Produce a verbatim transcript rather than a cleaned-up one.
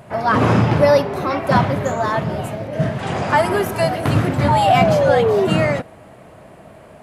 A lot. Really pumped up with the loud music. I think it was good because you could really actually like hear